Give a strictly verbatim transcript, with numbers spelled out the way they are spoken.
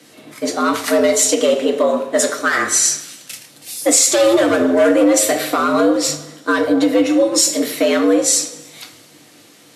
is off limits to gay people as a class. The stain of unworthiness that follows on individuals and families